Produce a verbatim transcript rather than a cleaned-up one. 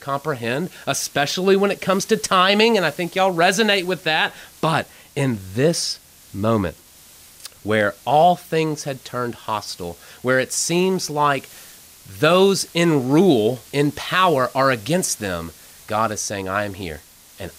comprehend, especially when it comes to timing, and I think y'all resonate with that. But in this moment, where all things had turned hostile, where it seems like those in rule, in power, are against them, God is saying, I am here, and